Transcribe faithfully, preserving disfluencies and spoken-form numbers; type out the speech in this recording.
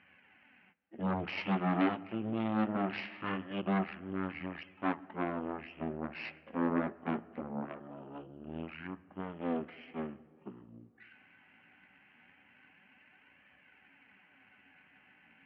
Considera que una de les figures més destacades de l'Escola Catalana de Música del seu temps.